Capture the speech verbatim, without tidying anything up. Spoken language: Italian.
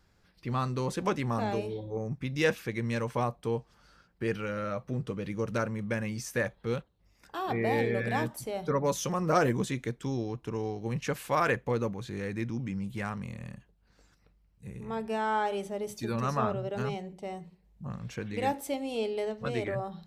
Ti mando, se vuoi ti mando Ok. un P D F che mi ero fatto per eh, appunto per ricordarmi bene gli step. Ah, bello, E ti- te grazie. lo posso mandare così che tu te lo cominci a fare e poi dopo se hai dei dubbi mi chiami e, e Magari saresti ti do un una tesoro, mano, eh? veramente. Ma non c'è di che. Grazie mille, Ma di che? davvero.